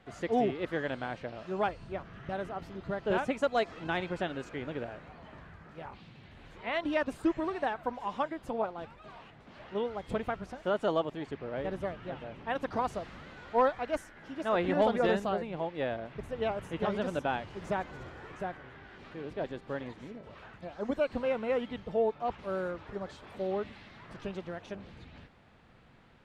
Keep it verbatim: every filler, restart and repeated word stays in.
the sixty Ooh. if you're going to mash out. You're right. Yeah, that is absolutely correct. So it takes up like ninety percent of the screen. Look at that. Yeah. And he had the super. Look at that. From one hundred to what? Like a little like twenty-five percent? So that's a level three super, right? That is right. Yeah. Okay. And it's a cross up. Or I guess he just no, he homes on the other in. Side. Doesn't he home? Yeah. It's the, yeah. It's, he yeah, comes he in from the back. Exactly. Exactly. Dude, this guy's just burning his meter. Yeah. And with that Kamehameha, you can hold up or pretty much forward to change the direction.